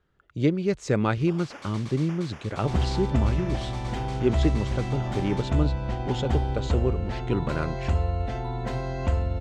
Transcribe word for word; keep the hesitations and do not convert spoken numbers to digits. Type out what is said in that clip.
ییٚمۍ یتھ سہ ماہی منٛز آمدنی منٛز گراوٹ سۭتۍ مایوس، ییٚمہ سۭتۍ مستقبل قریبس منٛز وسعتک تصور مشکل بنان چھ۔